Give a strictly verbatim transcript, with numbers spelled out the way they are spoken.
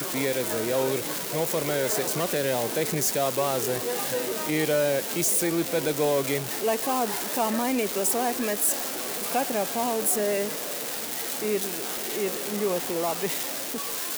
pieredze, jau ir noformējusies materiāla tehniskā bāze, ir izcili pedagogi. Lai kā, kā mainītos laikmets, katrā paudzē ir, ir ļoti labi.